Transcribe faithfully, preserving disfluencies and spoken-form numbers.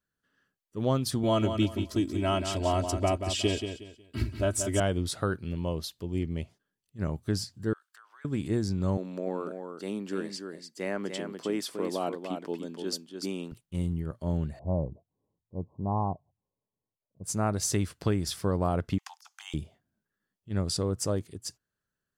The ones who want to be completely nonchalant about the shit, that's the guy who's hurting the most, believe me. You know, because there, there really is no more dangerous and damaging place for a lot of people than just being in your own head. That's not, that's not a safe place for a lot of people to be. You know, so it's like, it's,